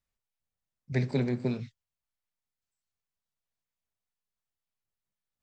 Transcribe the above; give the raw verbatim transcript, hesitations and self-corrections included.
बिल्कुल बिल्कुल।